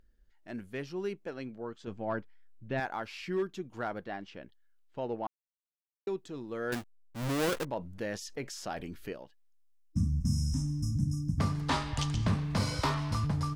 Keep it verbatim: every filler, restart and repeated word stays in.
and visually appealing works of art that are sure to grab attention. Follow on to learn more about this exciting field.